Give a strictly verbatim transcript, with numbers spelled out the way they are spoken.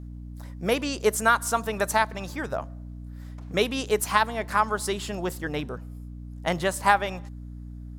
Maybe it's not something that's happening here, though. Maybe it's having a conversation with your neighbor and just having